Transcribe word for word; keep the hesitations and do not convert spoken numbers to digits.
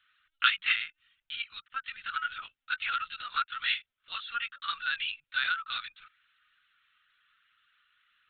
అయితే ఈ ఉత్పత్తి విధానంలో అతి అరుదుగా మాత్రమే ఫాస్ఫరిక్ ఆమ్లాన్ని తయారు కావించు.